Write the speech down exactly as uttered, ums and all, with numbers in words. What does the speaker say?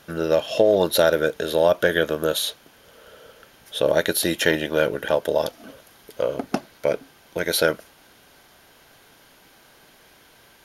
And the hole inside of it is a lot bigger than this. So I could see changing that would help a lot. Uh, but like I said,